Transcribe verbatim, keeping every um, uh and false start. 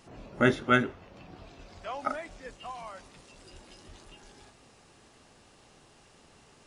Where's where? Don't make this hard.